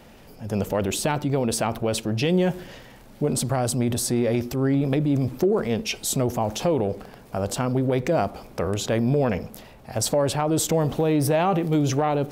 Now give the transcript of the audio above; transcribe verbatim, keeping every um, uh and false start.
And then the farther south you go into Southwest Virginia, wouldn't surprise me to see a three, maybe even four inch snowfall total by the time we wake up Thursday morning. As far as how this storm plays out, it moves right up